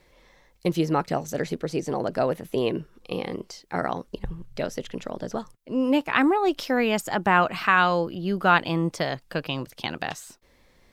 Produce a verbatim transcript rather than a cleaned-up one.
infused mocktails that are super seasonal that go with the theme and are all, you know, dosage controlled as well. Nick, I'm really curious about how you got into cooking with cannabis.